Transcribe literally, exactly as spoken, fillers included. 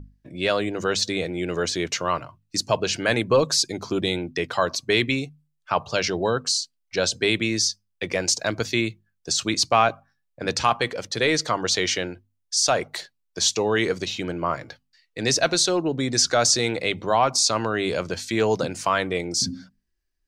Yale University and University of Toronto. He's published many books, including Descartes' Baby, How Pleasure Works, Just Babies, Against Empathy, The Sweet Spot, and the topic of today's conversation, Psych, the Story of the Human Mind. In this episode, we'll be discussing a broad summary of the field and findings